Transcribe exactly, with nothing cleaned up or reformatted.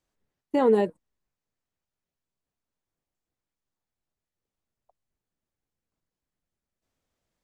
Tu sais, on a...